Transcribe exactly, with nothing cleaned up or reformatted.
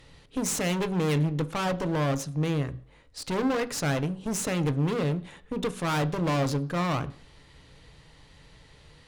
He sang of men who defied the laws of man. Still more exciting, he sang of men who defied the laws of God.